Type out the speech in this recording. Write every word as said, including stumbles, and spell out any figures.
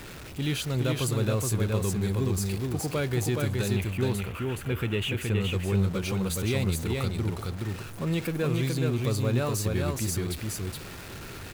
и лишь иногда позволял себе подобные вылазки, покупая газеты в дальних киосках, находящихся на довольно большом расстоянии друг от друга. Он никогда в жизни не позволял себе выписывать